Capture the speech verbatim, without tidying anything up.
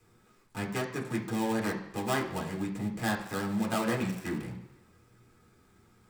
I guess if we go at it the right way, we can capture him without any shooting.